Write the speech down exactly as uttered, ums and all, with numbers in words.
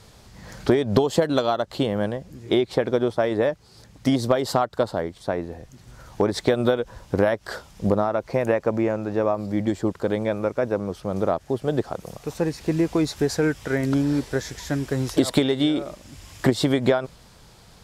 तो ये दो शेड लगा रखी है मैंने। एक शेड का जो साइज़ है तीस बाई साठ का साइज साइज़ है और इसके अंदर रैक बना रखे हैं। रैक अभी अंदर जब हम वीडियो शूट करेंगे अंदर का, जब मैं उसमें अंदर आपको उसमें दिखा दूंगा। तो सर इसके लिए कोई स्पेशल ट्रेनिंग प्रशिक्षण कहीं से इसके लिए जी कृषि विज्ञान